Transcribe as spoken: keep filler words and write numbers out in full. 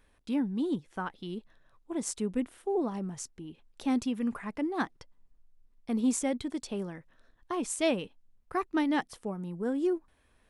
"Dear me," thought he, "what a stupid fool I must be, can't even crack a nut." And he said to the tailor, "I say, crack my nuts for me, will you?"